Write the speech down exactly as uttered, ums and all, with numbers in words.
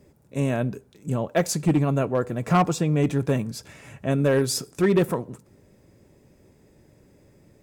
and, you know, executing on that work and accomplishing major things. And there's three different